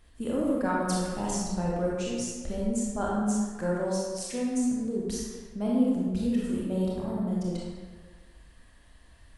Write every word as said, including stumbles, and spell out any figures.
The overgarments were fastened by brooches, pins, buttons, girdles, strings, and loops, many of them beautifully made and ornamented.